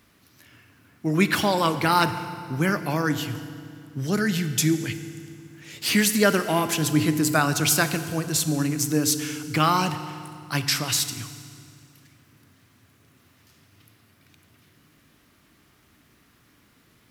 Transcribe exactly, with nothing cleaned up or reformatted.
where we call out, God, where are you? What are you doing? Here's the other option as we hit this valley. It's our second point this morning. It's this: God, I trust you.